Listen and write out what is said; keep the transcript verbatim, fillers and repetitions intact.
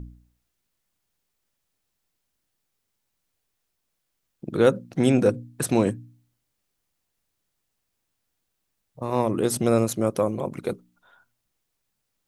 بجد؟ مين ده؟ اسمه ايه؟ اه، الاسم ده انا سمعت عنه قبل كده.